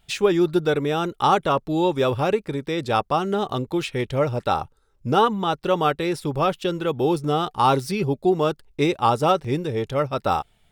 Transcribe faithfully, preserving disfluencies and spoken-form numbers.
વિશ્વયુદ્ધ દરમિયાન આ ટાપુઓ વ્યવહારિક રીતે જાપાનના અંકુશ હેઠળ હતા, નામમાત્ર માટે સુભાષચંદ્ર બોઝના આર્ઝી હુકુમત એ આઝાદ હિંદ હેઠળ હતા.